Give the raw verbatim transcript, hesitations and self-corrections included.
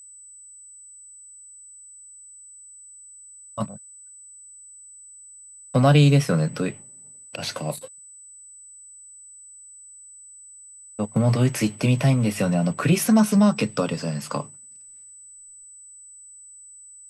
あの、隣ですよね。ドイ、確か。僕もドイツ行ってみたいんですよね。あの、クリスマスマーケットあるじゃないですか。